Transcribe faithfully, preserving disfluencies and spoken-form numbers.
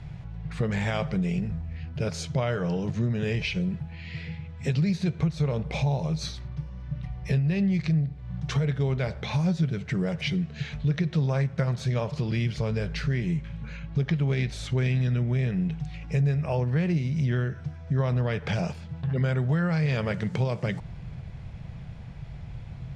from happening, that spiral of rumination, at least it puts it on pause. And then you can try to go in that positive direction. Look at the light bouncing off the leaves on that tree. Look at the way it's swaying in the wind. And then already you're you're on the right path. No matter where I am, I can pull out my